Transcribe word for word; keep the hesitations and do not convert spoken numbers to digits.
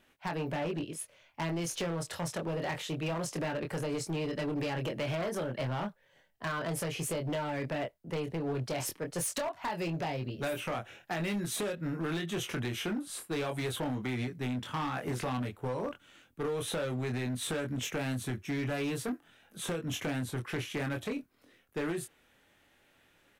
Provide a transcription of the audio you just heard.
having babies, and this journalist tossed up whether to actually be honest about it because they just knew that they wouldn't be able to get their hands on it ever. Um, and so she said no, but these people were desperate to stop having babies. That's right. And in certain religious traditions, the obvious one would be the, the entire Islamic world, but also within certain strands of Judaism, certain strands of Christianity, there is